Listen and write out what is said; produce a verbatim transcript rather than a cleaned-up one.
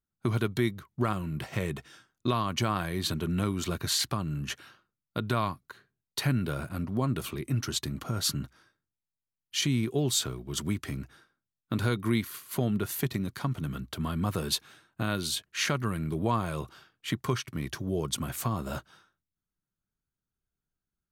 who had a big, round head, large eyes and a nose like a sponge, a dark, tender and wonderfully interesting person. She also was weeping, and her grief formed a fitting accompaniment to my mother's, as, shuddering the while, she pushed me towards my father.